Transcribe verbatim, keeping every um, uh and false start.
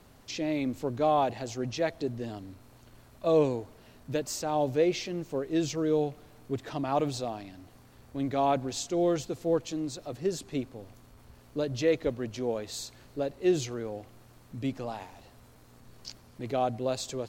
shame, for God has rejected them. Oh, that salvation for Israel would come out of Zion. When God restores the fortunes of His people, let Jacob rejoice, let Israel be glad. May God bless to us